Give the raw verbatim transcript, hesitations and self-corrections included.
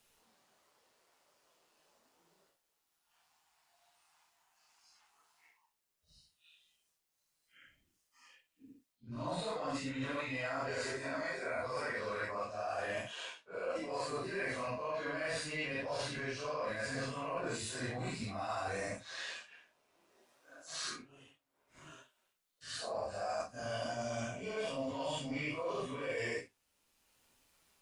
Non so quanti milioni ne abbia effettivamente, è una cosa che dovrei guardare, però ti posso dire che sono proprio messi nei posti peggiori, nel senso sono proprio distribuiti male. Ascolta, eh, io sono, non mi ricordo più le